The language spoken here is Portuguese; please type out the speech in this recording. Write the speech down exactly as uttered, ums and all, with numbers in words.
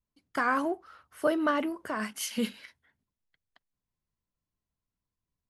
Carro foi Mario Kart.